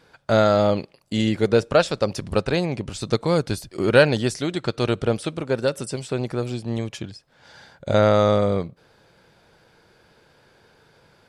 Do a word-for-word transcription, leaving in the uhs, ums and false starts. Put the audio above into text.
И когда я спрашиваю там, типа, про тренинги, про что такое, то есть реально есть люди, которые прям супер гордятся тем, что они никогда в жизни не учились.